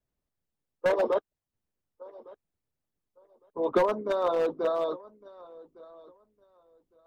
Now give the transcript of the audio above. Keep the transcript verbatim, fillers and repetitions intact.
وكمان آه، ده